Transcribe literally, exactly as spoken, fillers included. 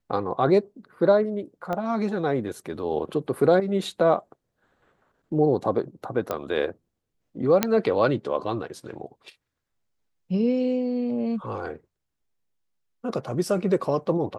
あの、揚げ、フライに、唐揚げじゃないですけど、ちょっとフライにしたものを食べ、食べたんで、言われなきゃワニってわかんないですね、もへえ。う。はい。なんか旅先で変わったもの